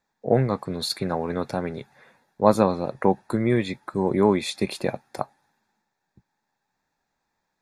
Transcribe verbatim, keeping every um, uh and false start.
音楽の好きな俺のために、わざわざロックミュージックを用意してきてあった。